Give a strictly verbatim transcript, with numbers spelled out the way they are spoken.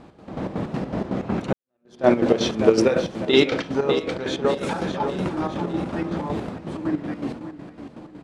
Understand the question. Does that take the pressure off?